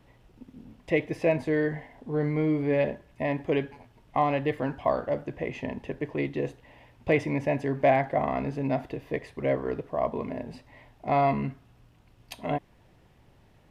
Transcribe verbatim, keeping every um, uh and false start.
take the sensor, remove it, and put it on a different part of the patient. Typically just placing the sensor back on is enough to fix whatever the problem is. Um,